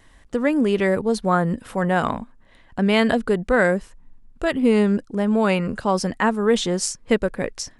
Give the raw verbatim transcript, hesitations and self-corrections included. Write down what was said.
The ringleader was one Fourneau, a man of good birth, but whom Le Moyne calls an avaricious hypocrite.